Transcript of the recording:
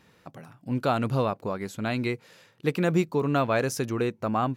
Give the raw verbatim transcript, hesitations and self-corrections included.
पड़ा, उनका अनुभव आपको आगे सुनाएंगे। लेकिन अभी कोरोना वायरस से जुड़े तमाम